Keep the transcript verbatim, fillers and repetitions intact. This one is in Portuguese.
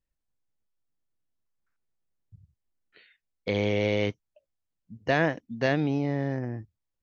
É, da, da minha,